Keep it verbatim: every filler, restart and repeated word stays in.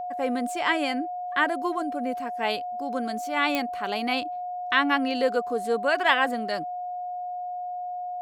थाखाय मोनसे आयेन आरो गुबुनफोरनि थाखाय गुबुन मोनसे आयेन थालायनाय, आं आंनि लोगोखौ जोबोद रागा जोंदों।